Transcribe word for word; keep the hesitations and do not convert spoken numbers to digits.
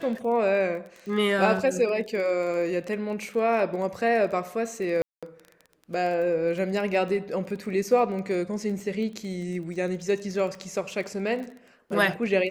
Je comprends, ouais. Mais bah, après, euh, c'est vrai qu'il y a tellement de choix. Bon, après, euh, parfois, c'est. euh, Bah, euh, j'aime bien regarder un peu tous les soirs. Donc, euh, quand c'est une série qui... où il y a un épisode qui sort, qui sort chaque semaine, bah, du ouais. coup, j'ai rien